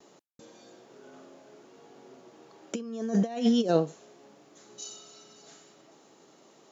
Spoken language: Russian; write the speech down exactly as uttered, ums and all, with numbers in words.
ты мне надоел